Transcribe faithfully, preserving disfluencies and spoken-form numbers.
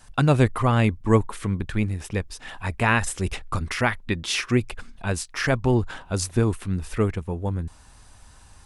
Another cry broke from between his lips, a ghastly, contracted shriek, as treble as though from the throat of a woman.